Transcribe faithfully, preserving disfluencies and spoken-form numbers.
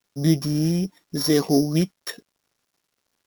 Buddy zéro huit